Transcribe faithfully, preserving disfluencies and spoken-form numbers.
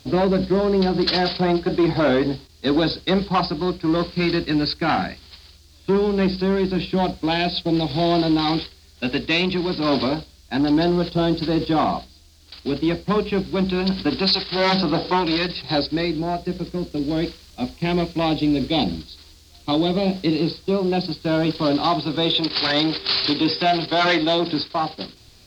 Though the droning of the airplane could be heard, it was impossible to locate it in the sky. Soon a series of short blasts from the horn announced that the danger was over and the men returned to their jobs. With the approach of winter, the disappearance of the foliage has made more difficult the work of camouflaging the guns. However, it is still necessary for an observation plane to descend very low to spot them.